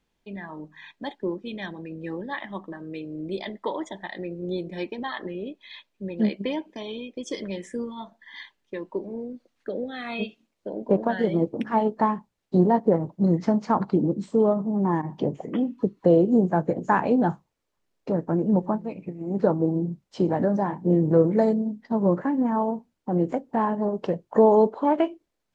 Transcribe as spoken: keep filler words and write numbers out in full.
Khi nào bất cứ khi nào mà mình nhớ lại hoặc là mình đi ăn cỗ chẳng hạn, mình nhìn thấy cái bạn ấy thì mình lại tiếc cái cái chuyện ngày xưa, kiểu cũng cũng hay, cũng Cái cũng quan điểm này ấy. cũng hay ta. Ý là kiểu mình trân trọng kỷ niệm xưa nhưng mà kiểu cũng thực tế nhìn vào hiện tại ấy nhở. Kiểu có những mối quan hệ thì như kiểu mình chỉ là đơn giản mình lớn lên theo hướng khác nhau và mình tách ra thôi, kiểu grow apart ấy.